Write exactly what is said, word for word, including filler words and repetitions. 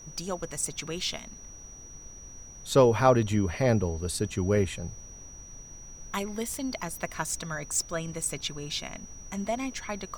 deal with the situation. So how did you handle the situation? I listened as the customer explained the situation, and then I tried to